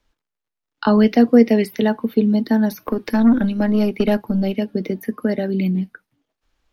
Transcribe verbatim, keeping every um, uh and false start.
Hauetako eta bestelako filmetan askotan animaliak dira kondairak betetzeko erabilienak.